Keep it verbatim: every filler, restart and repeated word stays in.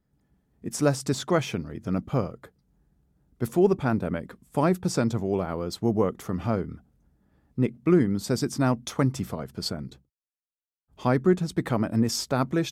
It's less discretionary than a perk. Before the pandemic, five percent of all hours were worked from home. Nick Bloom says it's now twenty-five percent. Hybrid has become an established